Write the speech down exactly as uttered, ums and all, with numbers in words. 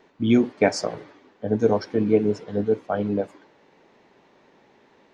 Beau Casson, another Australian, is another fine left.